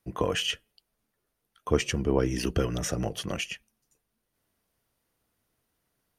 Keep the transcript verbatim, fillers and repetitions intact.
kość. Kością była jej zupełna samotność.